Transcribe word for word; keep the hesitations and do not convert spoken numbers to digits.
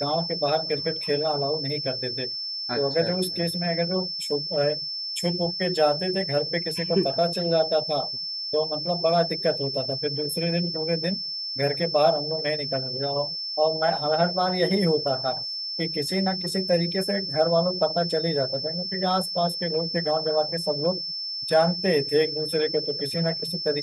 गांव के बाहर क्रिकेट खेलना अलाउ नहीं करते थे। तो अगर अच्छा जो उस अच्छा। केस में अगर जो छुप अ, छुप उप के जाते थे घर पे, किसी को पता चल जाता था तो मतलब बड़ा दिक्कत होता था। फिर दूसरे दिन पूरे दिन घर के बाहर हम लोग नहीं निकलते थे। और और मैं हर हर बार यही होता था कि किसी ना किसी तरीके से घर वालों को पता चल ही जाता था, क्योंकि आस पास के लोग थे, गांव जवाब के सब लोग जानते थे एक दूसरे को, तो किसी ना किसी तरीके